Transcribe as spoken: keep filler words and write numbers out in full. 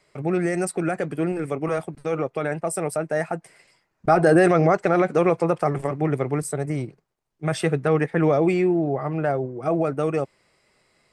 ليفربول اللي هي الناس كلها كانت بتقول ان ليفربول هياخد دوري الابطال. يعني انت اصلا لو سالت اي حد بعد اداء المجموعات كان قال لك دوري الابطال ده بتاع ليفربول. ليفربول السنه دي ماشيه في الدوري حلو قوي وعامله واول دوري